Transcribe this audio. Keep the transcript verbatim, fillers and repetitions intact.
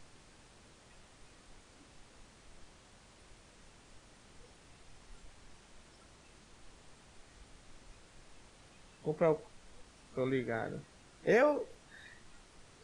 Comprar o... Tô ligado. Eu...